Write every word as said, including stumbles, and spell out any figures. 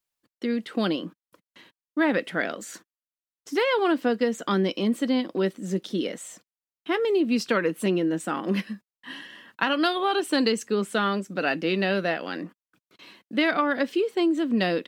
through twenty. Rabbit trails. Today I want to focus on the incident with Zacchaeus. How many of you started singing the song? I don't know a lot of Sunday school songs, but I do know that one. There are a few things of note